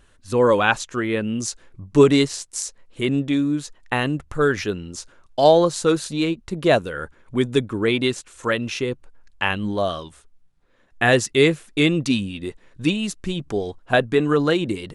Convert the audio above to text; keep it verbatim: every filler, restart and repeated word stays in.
Zoroastrians, Buddhists, Hindus, and Persians all associate together with the greatest friendship and love. As if, indeed, these people had been related